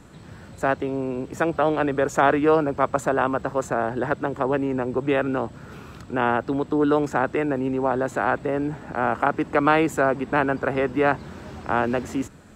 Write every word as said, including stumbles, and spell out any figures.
Sa ating isang taong anibersaryo, nagpapasalamat ako sa lahat ng kawani ng gobyerno na tumutulong sa atin, naniniwala sa atin, uh, kapit kamay sa gitna ng trahedya, uh, nagsis